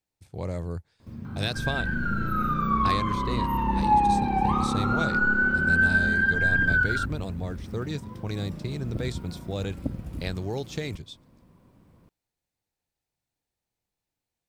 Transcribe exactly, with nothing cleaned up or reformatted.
whatever, and that's fine. I understand. I used to think the same way. And then I go down to my basement on March thirtieth of twenty nineteen, and the basement's flooded, and the world changes.